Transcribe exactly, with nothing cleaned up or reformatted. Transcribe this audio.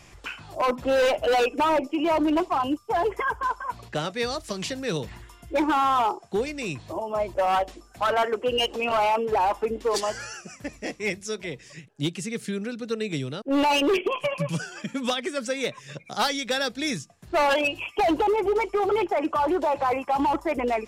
Okay, right now actually I'm in a function. कहाँ पे हो आप? फंक्शन में हो? हाँ. कोई नहीं. Oh my God, all are looking at me while I'm laughing so much. It's okay. ये किसी के funeral पे तो नहीं गई हो ना? नहीं नहीं. बाकी सब सही है. हाँ ये गाना please. Sorry, can can you give me two minutes? I'll call you back. I'll come outside and I'll